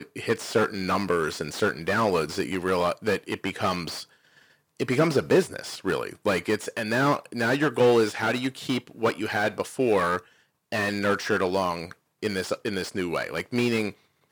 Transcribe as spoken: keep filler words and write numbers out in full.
hits certain numbers and certain downloads that you realize that it becomes it becomes a business, really. Like it's and now now your goal is how do you keep what you had before and nurture it along in this in this new way? Like meaning